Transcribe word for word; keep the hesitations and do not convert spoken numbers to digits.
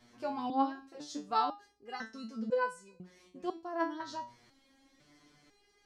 que é o maior festival gratuito do Brasil. Então o Paraná já